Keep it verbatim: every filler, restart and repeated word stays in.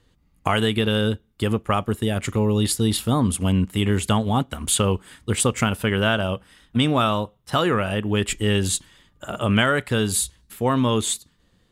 Are they going to give a proper theatrical release to these films when theaters don't want them? So they're still trying to figure that out. Meanwhile, Telluride, which is uh, America's foremost